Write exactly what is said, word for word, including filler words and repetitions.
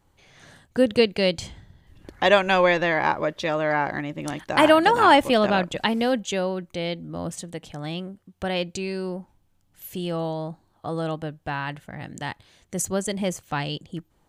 Good, good, good. I don't know where they're at, what jail they're at or anything like that. I don't know how I feel about Joe. I know Joe did most of the killing, but I do feel a little bit bad for him that this wasn't his fight. He